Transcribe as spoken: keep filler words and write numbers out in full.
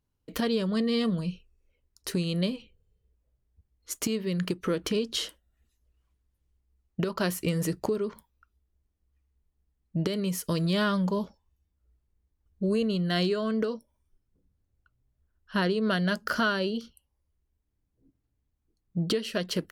tari emwe n'emwe twine Stephen Kiprotich, Dorcas Inzikuru, Dennis Onyango, Winnie Nayondo, Halima Nakai, Joshua Chep